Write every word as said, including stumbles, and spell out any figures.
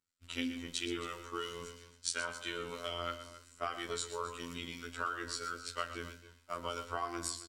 Can you continue to improve? Staff do uh, fabulous work in meeting the targets that are expected uh, by the province.